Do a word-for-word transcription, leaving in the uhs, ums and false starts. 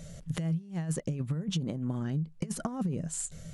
That he has a virgin in mind is obvious.